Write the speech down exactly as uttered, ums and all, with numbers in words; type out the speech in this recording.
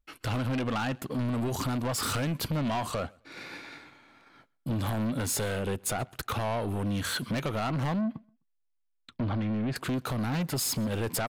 Da habe ich mir überlegt, um eine Wochenende, was könnte man machen? Und habe ein Rezept gehabt, das ich mega gerne habe. Und habe irgendwie das Gefühl gehabt, nein, das Rezept